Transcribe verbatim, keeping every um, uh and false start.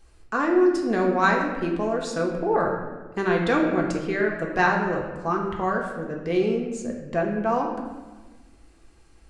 I want to know why the people are so poor, and I don't want to hear of the Battle of Clontarf or the Danes at Dundalk.